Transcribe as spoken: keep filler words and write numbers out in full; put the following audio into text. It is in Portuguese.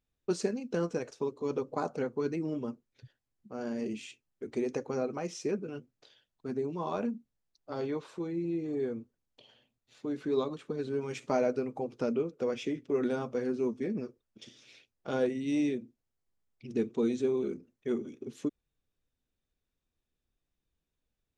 Você nem tanto, né? Que tu falou que acordou quatro, eu acordei uma. Mas eu queria ter acordado mais cedo, né? Acordei uma hora. Aí eu fui. Fui, fui logo, tipo, resolver umas paradas no computador. Tava cheio de problema pra resolver, né? Aí depois eu, eu, eu fui.